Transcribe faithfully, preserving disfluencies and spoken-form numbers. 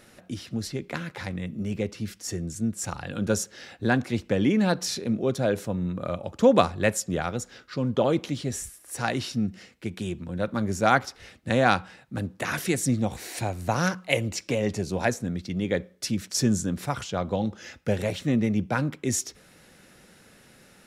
ich muss hier gar keine Negativzinsen zahlen. Und das Landgericht Berlin hat im Urteil vom äh, Oktober letzten Jahres schon deutliches Zeichen gegeben. Und da hat man gesagt, naja, man darf jetzt nicht noch Verwahrentgelte, so heißen nämlich die Negativzinsen im Fachjargon, berechnen, denn die Bank ist